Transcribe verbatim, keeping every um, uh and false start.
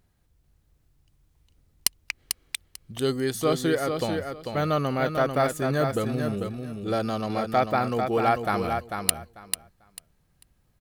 Dzogoe sɔsɔe etɔ̃ ƒe nɔnɔmetata si nye gbemumu le nɔnɔmetata nogo la tame.